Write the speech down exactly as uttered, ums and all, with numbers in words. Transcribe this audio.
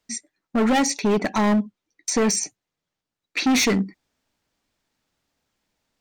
arrested on suspicion